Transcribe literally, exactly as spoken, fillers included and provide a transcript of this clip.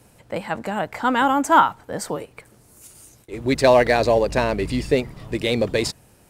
They have got to come out on top this week. We tell our guys all the time, if you think the game of baseball